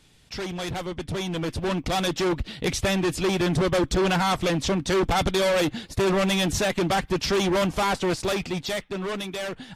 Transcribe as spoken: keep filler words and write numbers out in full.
Three might have it between them. It's one. Clonadug extend its lead into about two and a half lengths from two. Papadiore still running in second. Back to three. Run faster. Slightly checked and running there.